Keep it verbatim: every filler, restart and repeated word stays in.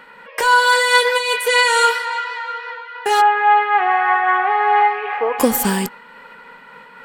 Go fight.